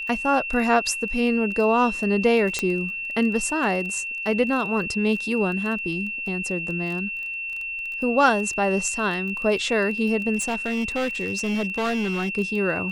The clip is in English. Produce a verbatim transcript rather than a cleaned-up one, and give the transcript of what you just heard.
I thought perhaps the pain would go off in a day or two, and besides, I did not want to make you unhappy," answered the man, who was, by this time, quite sure he had been suffering tortures and had borne them like a hero.